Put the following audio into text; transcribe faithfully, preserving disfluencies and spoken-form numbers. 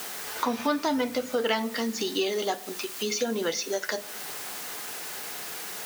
Conjuntamente fue Gran Canciller de la Pontificia Universidad Católica.